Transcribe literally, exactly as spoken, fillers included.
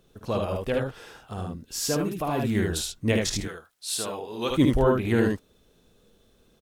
club out there. Um, seventy-five years next year. So looking forward to hearing